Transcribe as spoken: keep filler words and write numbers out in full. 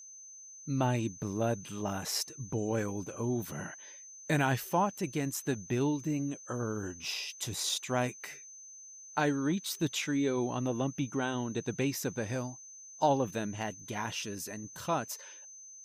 My bloodlust boiled over, and I fought against the building urge to strike. I reached the trio on the lumpy ground at the base of the hill. All of them had gashes and cuts,